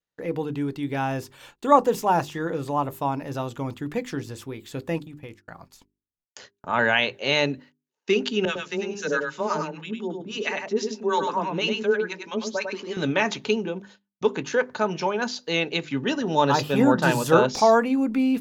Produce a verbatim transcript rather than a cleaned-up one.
able to do with you guys throughout this last year. It was a lot of fun as I was going through pictures this week. So thank you, Patreons. All right. And thinking of things that are fun, we will be at Disney World on May thirtieth, most likely in the Magic Kingdom. Book a trip, come join us. And if you really want to spend more time with us, dessert party would be